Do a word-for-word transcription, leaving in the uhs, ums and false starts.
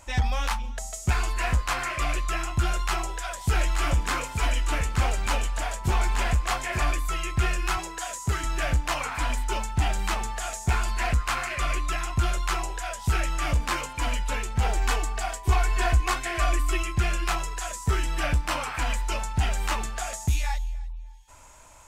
That monkey. Bounce that thing, get it down to the floor. Shake them hips till you can't go more. Twerk that monkey, let me see you get low. Freak that boy till you stuck that flow. Bounce that thing, get it down to the floor. Shake them hips till you can't go more. Twerk that monkey, let me see you get low. Freak that boy till you stuck that flow.